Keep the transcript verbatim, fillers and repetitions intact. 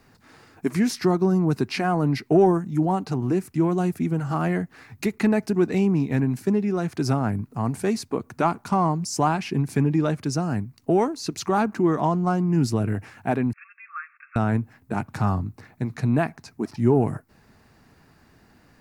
If you're struggling with a challenge or you want to lift your life even higher, get connected with Amy and Infinity Life Design on facebook.com slash Infinity Life Design or subscribe to her online newsletter at infinity life design dot com and connect with your